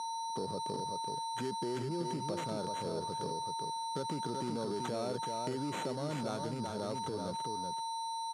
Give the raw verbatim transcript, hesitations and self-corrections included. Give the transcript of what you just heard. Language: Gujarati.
હતો હતો જે પેઢીઓથી પસાર થયો હતો હતો પ્રતિકૃતિનો વિચાર એવી સમાન લાગણી ધરાવતો નથી.